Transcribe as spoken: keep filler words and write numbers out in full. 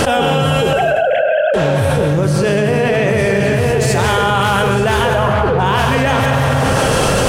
José